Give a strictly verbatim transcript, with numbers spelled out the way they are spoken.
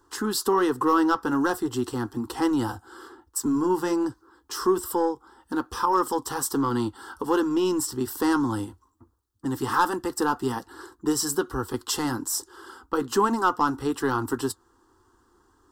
True story of growing up in a refugee camp in Kenya. It's moving, truthful, and a powerful testimony of what it means to be family. And if you haven't picked it up yet, this is the perfect chance. By joining up on Patreon for just